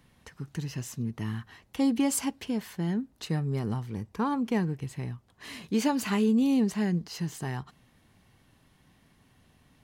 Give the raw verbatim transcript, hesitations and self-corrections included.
두 곡 들으셨습니다. 케이비에스 해피 에프엠 주현미의 러브레터 함께하고 계세요. 이삼사이 님 사연 주셨어요.